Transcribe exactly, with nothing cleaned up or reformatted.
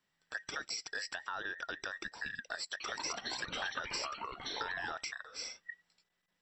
The text is the valid identity as the text is the cannot be allowed.